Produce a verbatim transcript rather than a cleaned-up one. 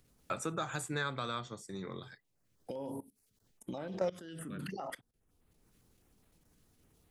اتصدق حاسس ان هي عدى عليها عشر سنين ولا حاجه. اه، ما انت في- في- طيب. بتلعب.